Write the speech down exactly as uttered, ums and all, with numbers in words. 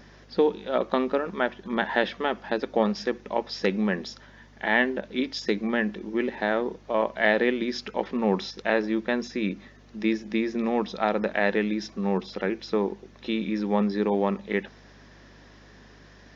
So uh, concurrent map, ma hash map has a concept of segments, and each segment will have a array list of nodes. As you can see, these these nodes are the array list nodes, right? So key is one zero one eight.